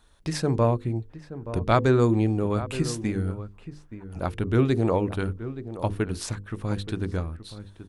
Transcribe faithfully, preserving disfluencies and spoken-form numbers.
Disembarking, the Babylonian Noah kissed the earth, and after building an altar, offered a sacrifice to the gods.